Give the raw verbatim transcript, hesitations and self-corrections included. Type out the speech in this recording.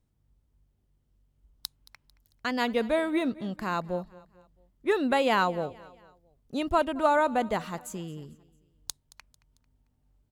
Anadwober wiem nkaabɔ. Wiem bɛyɛ awɔ. Nyimpa dodoɔ ara bɛda hatee.